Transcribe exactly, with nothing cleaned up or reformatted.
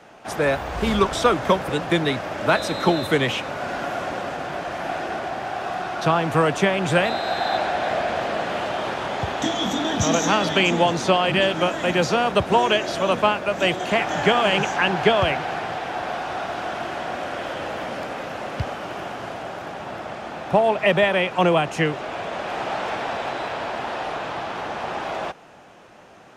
There, he looked so confident, didn't he? That's a cool finish. Time for a change then. Well, it has been one-sided, but they deserve the plaudits for the fact that they've kept going and going. Paul Ebere Onuachu.